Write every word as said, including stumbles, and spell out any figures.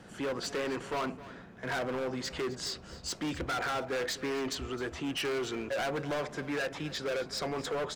feel to stand in front and having all these kids speak about how their experiences with their teachers. And I would love to be that teacher that someone talks